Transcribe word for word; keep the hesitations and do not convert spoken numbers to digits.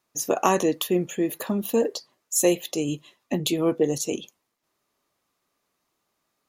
were added to improve comfort, safety and durability.